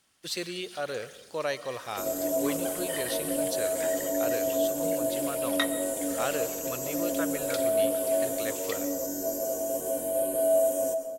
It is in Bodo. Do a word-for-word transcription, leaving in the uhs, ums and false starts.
पुसेरी आरो कराईकलहा बयनिख्रुइ देरसिन ओनसोल आरो सुबुं अनजिमा दं आरो मोन्नैबो तामिलनाडुनि एनक्लेभफोर।